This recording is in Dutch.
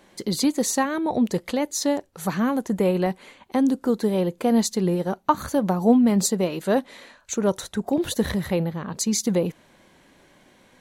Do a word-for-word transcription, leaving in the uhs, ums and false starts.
zitten samen om te kletsen, verhalen te delen en de culturele kennis te leren achter waarom mensen weven, zodat toekomstige generaties de weef